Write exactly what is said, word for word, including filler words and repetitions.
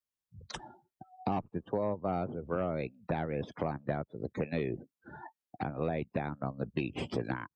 After twelve hours of rowing, Darius climbed out of the canoe and laid down on the beach to nap.